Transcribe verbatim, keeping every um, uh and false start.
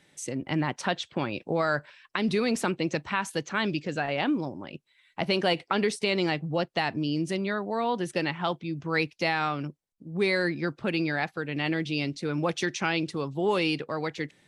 and, and that touch point, or I'm doing something to pass the time because I am lonely. I think like understanding like what that means in your world is going to help you break down where you're putting your effort and energy into and what you're trying to avoid or what you're